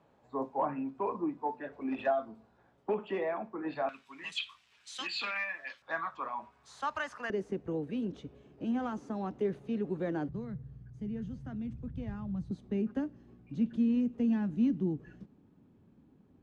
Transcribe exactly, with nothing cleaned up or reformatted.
ocorrem em todo e qualquer colegiado, porque é um colegiado político, só... isso é, é natural. Só para esclarecer para o ouvinte, em relação a ter filho governador, seria justamente porque há uma suspeita de que tenha havido